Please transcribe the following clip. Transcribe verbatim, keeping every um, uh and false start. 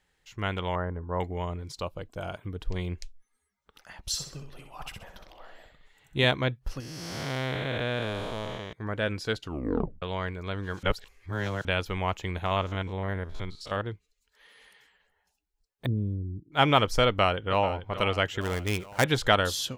Mandalorian and Rogue One and stuff like that in between. Absolutely watch Mandalorian. Yeah, my please. Uh, my dad and sister Mandalorian in the living room. Dad's been watching the hell out of Mandalorian ever since it started. And I'm not upset about it at all. I thought it was actually really neat. I just got a so